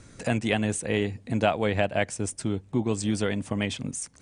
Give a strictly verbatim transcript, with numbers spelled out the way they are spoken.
and the N S A in that way had access to Google's user information.